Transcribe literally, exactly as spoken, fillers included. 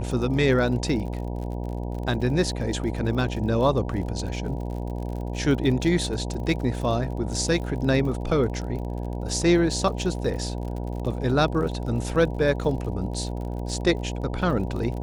for the mere antique, and in this case we can imagine no other prepossession, should induce us to dignify with the sacred name of poetry a series such as this of elaborate and threadbare compliments, stitched apparently